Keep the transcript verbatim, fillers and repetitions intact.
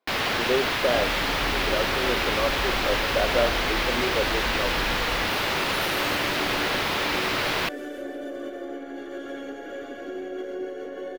Today's tag is writing a synopsis of Tata's recently published novel.